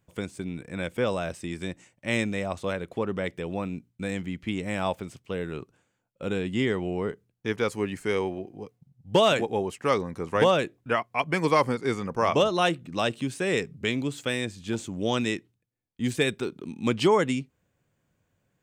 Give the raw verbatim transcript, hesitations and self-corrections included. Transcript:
offense in the N F L last season, and they also had a quarterback that won the M V P and Offensive Player of the Year award. If that's what you feel, what, but what, what was struggling, because right, but the Bengals offense isn't a problem. But like like you said, Bengals fans just wanted. You said the majority